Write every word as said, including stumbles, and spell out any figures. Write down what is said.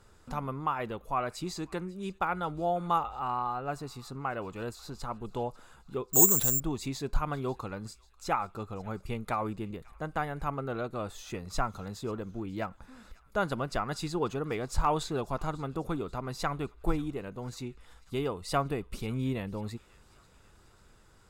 他们卖的话呢，其实跟一般的 Walmart 啊那些其实卖的，我觉得是差不多。有某种程度，其实他们有可能价格可能会偏高一点点，但当然他们的那个选项可能是有点不一样。但怎么讲呢？其实我觉得每个超市的话，他们都会有他们相对贵一点的东西，也有相对便宜一点的东西。